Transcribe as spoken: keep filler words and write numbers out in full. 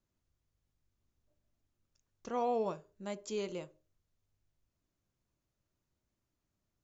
троа на теле